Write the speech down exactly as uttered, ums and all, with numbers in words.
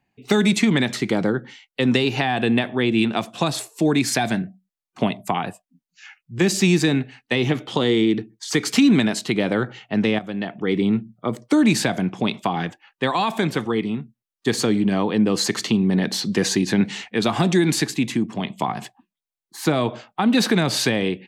thirty-two minutes together, and they had a net rating of plus forty-seven point five. This season, they have played sixteen minutes together, and they have a net rating of thirty-seven point five. Their offensive rating, just so you know, in those sixteen minutes this season is one hundred sixty-two point five. So I'm just going to say